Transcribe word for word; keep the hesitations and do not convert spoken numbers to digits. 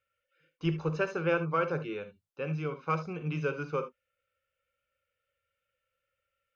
Die Prozesse werden weitergehen, denn sie umfassen in dieser Situation